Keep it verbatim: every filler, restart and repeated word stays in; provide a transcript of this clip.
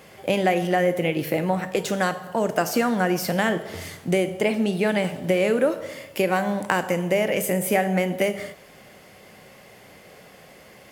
en la isla de Tenerife. Hemos hecho una aportación adicional de tres millones de euros que van a atender esencialmente